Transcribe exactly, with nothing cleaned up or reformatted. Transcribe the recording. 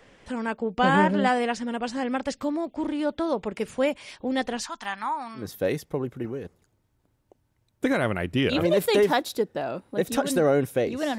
Fueron a ocupar, uh-huh. la de la semana pasada, el martes. ¿Cómo ocurrió todo? Porque fue una tras otra, ¿no? Un... His face, probably pretty weird. They gotta have an idea. Even I mean, if, if they touched it, though. Like, they've touched their own face.